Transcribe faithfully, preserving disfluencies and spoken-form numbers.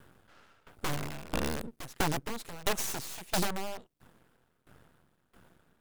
Euh, parce que je pense qu'à l'inverse, c'est suffisamment